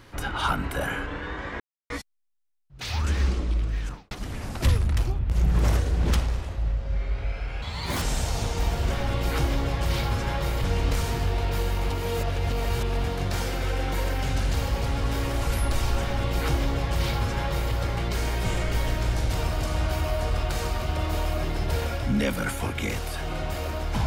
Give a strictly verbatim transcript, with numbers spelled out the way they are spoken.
Hunter. Never forget.